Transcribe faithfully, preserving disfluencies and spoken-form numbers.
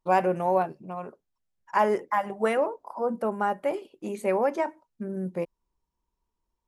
Raro, no, al- no. Al, al huevo con tomate y cebolla, mm,